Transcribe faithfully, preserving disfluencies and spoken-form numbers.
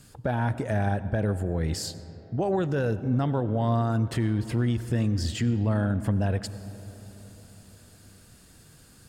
back at Better Voice, what were the number one, two, three things that you learned from that experience?